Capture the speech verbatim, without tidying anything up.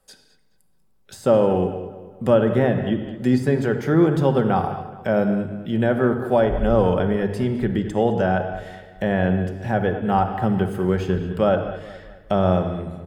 So, but again, you, these things are true until they're not. And you never quite know. I mean, a team could be told that and have it not come to fruition. But um,